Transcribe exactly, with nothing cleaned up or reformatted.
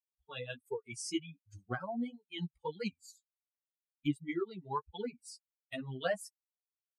plan for a city drowning in police is merely more police and less